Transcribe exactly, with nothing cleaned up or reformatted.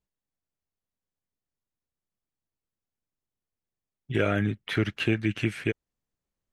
Yani Türkiye'deki